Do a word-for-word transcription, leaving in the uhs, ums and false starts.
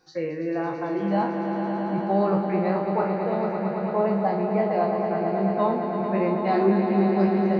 de la salida, tipo los primeros puestos, tipo ventanilla te va a costar un montón, diferente al último puesto